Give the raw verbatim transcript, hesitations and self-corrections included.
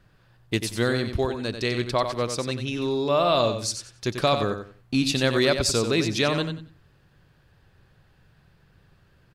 It's very important that David talks about something he loves to cover each and every episode. Ladies and gentlemen,